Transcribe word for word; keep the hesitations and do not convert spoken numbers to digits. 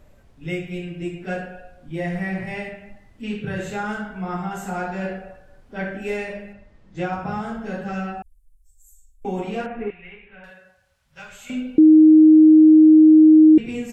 लेकिन दिक्कत यह है कि प्रशांत महासागर तटीय जापान तथा कोरिया से लेकर दक्षिण